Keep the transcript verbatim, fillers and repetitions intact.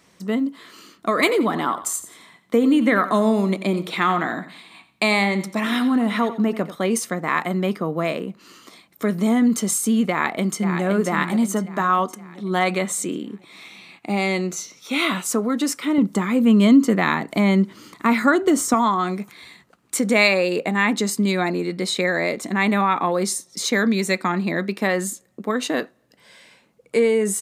husband or anyone else. They need their own encounter. And, but I want to help make a place for that and make a way for them to see that and to know that. And it's about legacy. And yeah, so we're just kind of diving into that. And I heard this song today and I just knew I needed to share it. And I know I always share music on here because worship is